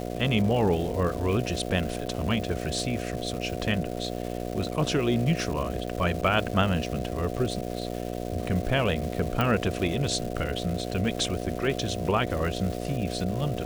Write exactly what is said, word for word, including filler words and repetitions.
Any moral or religious benefit I might have received from such attendance was utterly neutralized by bad management of our prisons, and compelling comparatively innocent persons to mix with the greatest blackguards and thieves in London.